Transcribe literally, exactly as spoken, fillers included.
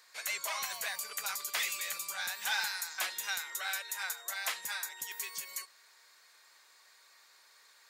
But they ballin' back to the block with the bass, man. I'm riding high, riding high, riding high, riding high. Can you picture me?